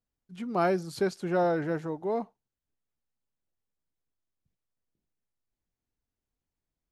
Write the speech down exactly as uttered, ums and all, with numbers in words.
Demais. Não sei se tu já, já jogou.